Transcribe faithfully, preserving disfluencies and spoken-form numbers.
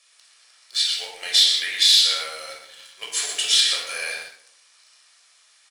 This is what Mason Bees uh, look forward to see up there.